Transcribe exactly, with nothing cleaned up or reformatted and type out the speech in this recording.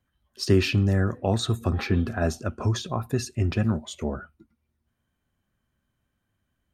Station there also functioned as a post office and general store.